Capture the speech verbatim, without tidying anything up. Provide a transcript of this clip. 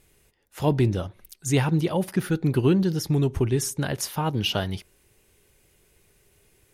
Frau Binder, Sie haben die aufgeführten Gründe des Monopolisten als fadenscheinig